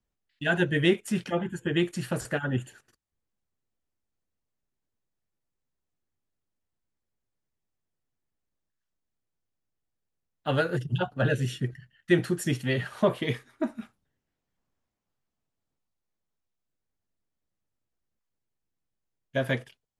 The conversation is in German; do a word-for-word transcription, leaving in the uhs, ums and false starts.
Ja, der bewegt sich, glaube ich, das bewegt sich fast gar nicht. Aber ja, weil er sich, dem tut's nicht weh. Okay. Perfekt.